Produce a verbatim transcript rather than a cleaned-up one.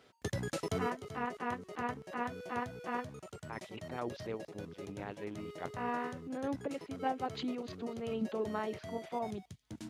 Aqui tá o seu pudim, Angelica. Ah, não precisava, tio, tu nem tô mais com fome.